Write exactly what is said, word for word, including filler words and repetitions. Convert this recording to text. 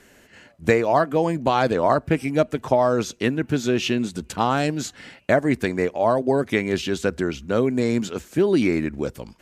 They are going by. They are picking up the cars in the positions, the times, everything. They are working. It's just that there's no names affiliated with them.